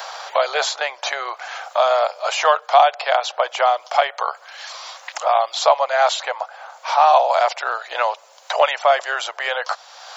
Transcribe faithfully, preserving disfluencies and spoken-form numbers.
by listening to uh, a short podcast by John Piper. Um, someone asked him how, after, you know, twenty-five years of being a